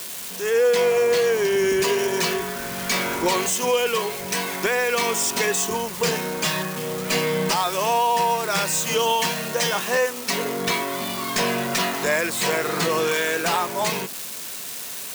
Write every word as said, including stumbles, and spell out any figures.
Consuelo de los que sufren, adoración de la gente del cerro de la montaña.